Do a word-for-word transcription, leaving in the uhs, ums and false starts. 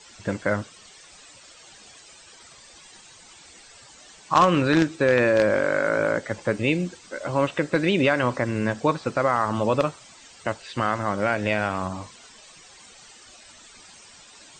كان فاهم. اه نزلت، آه، كان تدريب. هو مش كان تدريب يعني، هو كان كورس تبع مبادرة، مش عارف تسمع عنها ولا لا، اللي هي